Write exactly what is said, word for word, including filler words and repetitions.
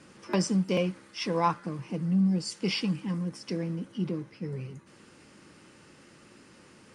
Present-day Shirako had numerous fishing hamlets during the Edo period.